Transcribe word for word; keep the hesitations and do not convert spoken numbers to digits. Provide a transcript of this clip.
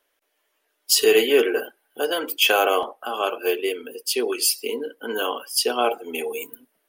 Tteryel ad am-d-ččaṛeɣ aɣerbal-im d tiwiztin neɣ d tiɣardmiwin.